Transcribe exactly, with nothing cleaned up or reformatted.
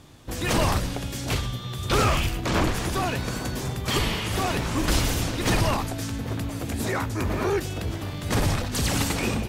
Get locked! Sonic! Sonic! Get locked!